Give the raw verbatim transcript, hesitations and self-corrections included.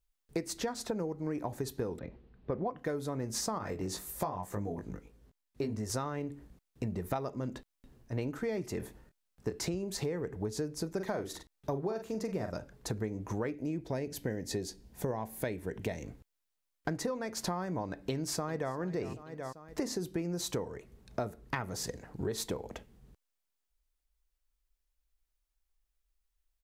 It's just an ordinary office building, but what goes on inside is far from ordinary. In design, in development, and in creative, the teams here at Wizards of the Coast are working together to bring great new play experiences for our favourite game. Until next time on Inside R and D, this has been the story of Avacyn Restored.